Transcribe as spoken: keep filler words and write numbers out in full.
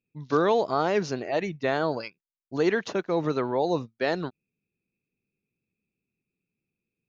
Burl Ives and Eddie Dowling later took over the role of Ben.